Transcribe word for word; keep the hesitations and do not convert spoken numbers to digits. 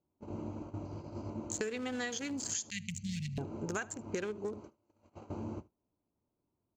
Современная жизнь в штате Флорида, двадцать первый год.